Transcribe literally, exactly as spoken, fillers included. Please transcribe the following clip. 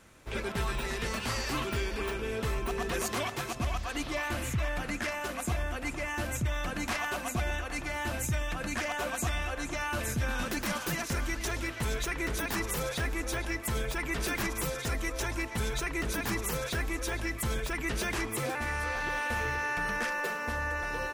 Let's go. All the girls, all the girls, all the girls, all the girls, all the girls, all the girls, all the girls, all the girls. Yeah, shake it, shake it, shake it, shake it, shake it, shake it, shake it, shake it, shake it, shake it, shake it, shake it, shake it, shake it, shake it, shake it, shake it.